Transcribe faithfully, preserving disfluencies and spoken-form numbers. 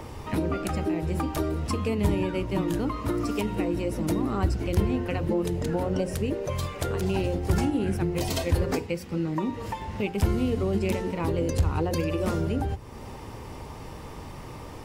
టమాటా ketchup add చేసి chicken ఏదైతే ఉందో చికెన్ ఫ్రై చేసామో ఆ చికెన్ని ఇక్కడ బోన్ బోన్లెస్వి అన్నీ వేసుకుని సపరేట్ సపరేట్గా పెట్టేసుకున్నాను. పెట్టేసుకుని రోల్ చేయడానికి రాలేదు, చాలా వేడిగా ఉంది.